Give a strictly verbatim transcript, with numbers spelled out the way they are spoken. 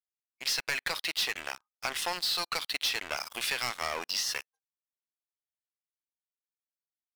Il s'appelle Corticella, Alfonso Corticella, rue Ferrara au dix-sept.